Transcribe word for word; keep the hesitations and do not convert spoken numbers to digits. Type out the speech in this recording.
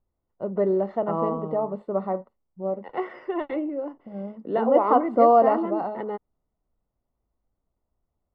بالخنفان بتاعه، اه. بس بحبه برضه. ايوه. آه. لا، ومدحت وعمرو دياب صالح فعلا بقى. انا